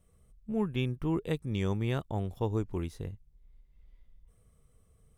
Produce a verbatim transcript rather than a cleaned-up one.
মোৰ দিনটোৰ এক নিয়মীয়া অংশ হৈ পৰিছে।